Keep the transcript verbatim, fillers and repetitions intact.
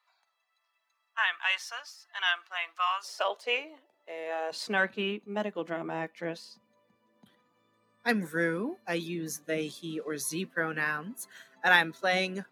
I'm Isis, and I'm playing Vaz Salty, a uh, snarky medical drama actress. I'm Rue. I use they, he, or Z pronouns, and I'm playing